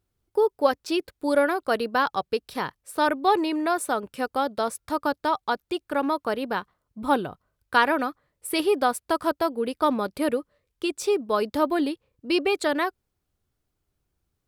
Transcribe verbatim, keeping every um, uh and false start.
କୁ କ୍ୱଚିତ୍ ପୂରଣ କରିବା ଅପେକ୍ଷା ସର୍ବନିମ୍ନ ସଂଖ୍ୟକ ଦସ୍ତଖତ ଅତିକ୍ରମ କରିବା ଭଲ କାରଣ ସେହି ଦସ୍ତଖତଗୁଡ଼ିକ ମଧ୍ୟରୁ କିଛି ବୈଧ ବୋଲି ବିବେଚନା ।